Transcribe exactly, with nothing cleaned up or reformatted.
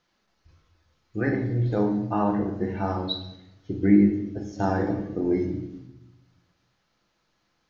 Letting himself out of the house, he breathed a sigh of relief.